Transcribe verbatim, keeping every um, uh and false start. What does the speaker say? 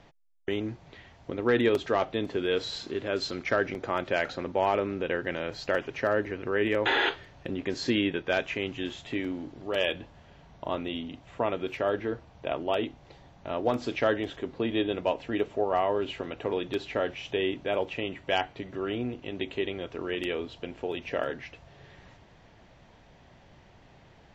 When the radio is dropped into this, it has some charging contacts on the bottom that are going to start the charge of the radio, and you can see that that changes to red on the front of the charger, that light. Uh, once the charging is completed in about three to four hours from a totally discharged state, that'll change back to green, indicating that the radio has been fully charged.